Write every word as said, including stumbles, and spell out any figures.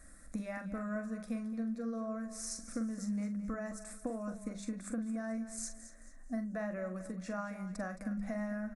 The Emperor of the Kingdom Dolores, from his mid-breast forth issued from the ice, and better with a giant I compare.